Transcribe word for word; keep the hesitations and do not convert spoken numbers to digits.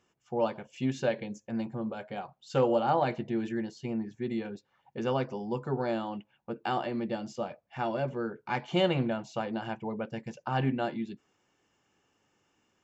for like a few seconds and then coming back out. So what I like to do is you're going to see in these videos is I like to look around without aiming down sight. However, I can aim down sight and not have to worry about that because I do not use a